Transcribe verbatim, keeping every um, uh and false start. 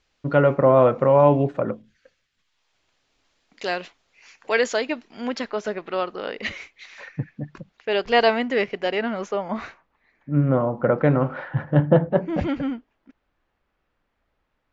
Nunca lo he probado, he probado búfalo. Claro. Por eso hay que muchas cosas que probar todavía. Pero claramente vegetarianos no somos. No, creo que no.